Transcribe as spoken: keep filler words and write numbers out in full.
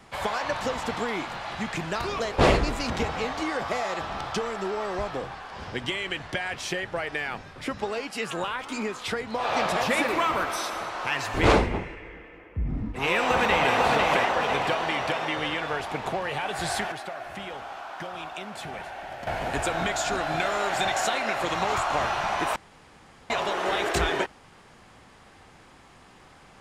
Find a place to breathe. You cannot let anything get into your head during the Royal Rumble. The game in bad shape right now. Triple H is lacking his trademark intensity. Jake Roberts has been eliminated. Favorite of the W W E Universe. But Corey, how does the superstar feel going into it? It's a mixture of nerves and excitement for the most part. It's of a lifetime.